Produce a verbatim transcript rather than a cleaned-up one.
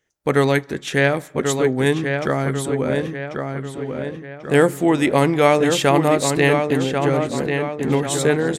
but are like the chaff which the wind drives away. Therefore the ungodly shall not stand in the judgment, nor sinners